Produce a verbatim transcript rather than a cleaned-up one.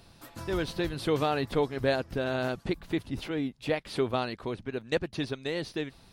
There was Stephen Silvani talking about uh, pick fifty-three, Jack Silvani. Of course, a bit of nepotism there, Stephen.